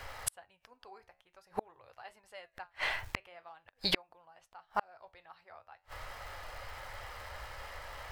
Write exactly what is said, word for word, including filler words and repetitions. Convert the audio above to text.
niin tuntuu yhtäkkiä tosi hulluilta. Esimerkiksi se, että tekee vaan jonkunlaista opinahjoa tai